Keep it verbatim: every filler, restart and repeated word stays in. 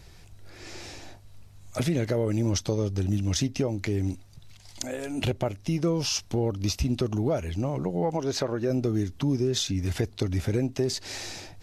Al fin y al cabo venimos todos del mismo sitio, aunque eh, repartidos por distintos lugares, ¿no? Luego vamos desarrollando virtudes y defectos diferentes